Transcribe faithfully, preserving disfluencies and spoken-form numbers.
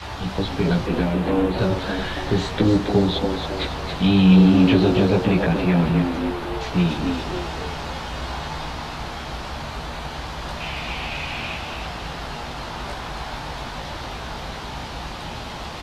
conspirativas, estucos y muchas otras aplicaciones. Sí.